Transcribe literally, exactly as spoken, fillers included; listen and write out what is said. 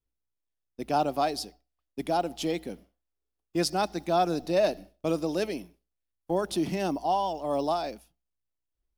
the God of Isaac, the God of Jacob. He is not the God of the dead, but of the living, for to him all are alive.